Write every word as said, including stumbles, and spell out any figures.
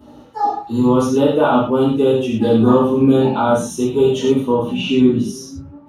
He was later appointed to the government as Secretary for Fisheries.